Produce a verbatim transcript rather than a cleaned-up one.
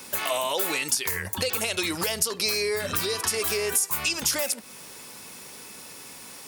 all winter. They can handle your rental gear, lift tickets, even transport.